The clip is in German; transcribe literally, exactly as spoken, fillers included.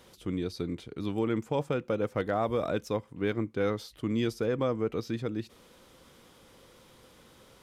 Turniers sind. Sowohl im Vorfeld bei der Vergabe als auch während des Turniers selber wird es sicherlich